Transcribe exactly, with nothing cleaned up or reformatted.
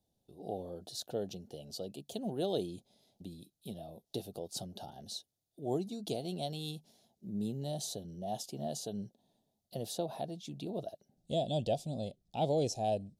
or discouraging things. Like, it can really be, you know, difficult sometimes. Were you getting any meanness and nastiness? And, and if so, how did you deal with it? Yeah, no, definitely. I've always had